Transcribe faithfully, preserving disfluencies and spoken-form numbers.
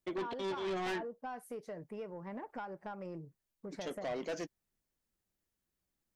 कालका से चलती है वो, है ना, कालका मेल कुछ ऐसा। कालका से